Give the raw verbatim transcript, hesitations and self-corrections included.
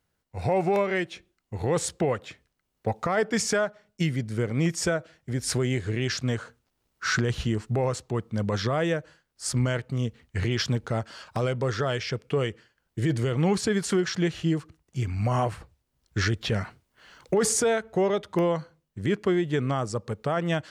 Говорить Господь: покайтеся і відверніться від своїх грішних шляхів. Бо Господь не бажає смертні грішника, але бажає, щоб той відвернувся від своїх шляхів і мав життя. Ось це коротко відповіді на запитання